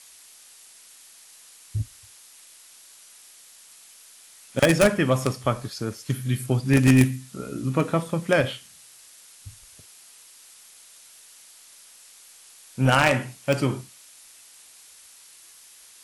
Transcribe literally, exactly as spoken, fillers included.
Ja, ich sag dir, was das Praktischste ist. Die, die, die, die, die Superkraft von Flash. Nein, also